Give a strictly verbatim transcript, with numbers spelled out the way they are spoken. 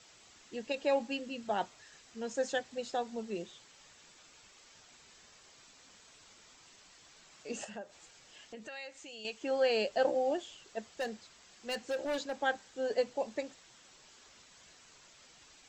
E o que é que é o bibimbap? Não sei se já comeste alguma vez. Exato. Então é assim, aquilo é arroz, é, portanto, metes arroz na parte, é co- tem que